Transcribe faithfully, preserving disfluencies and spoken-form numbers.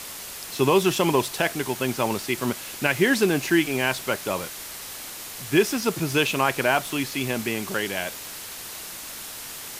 So those are some of those technical things I want to see from it. Now, here's an intriguing aspect of it. This is a position I could absolutely see him being great at.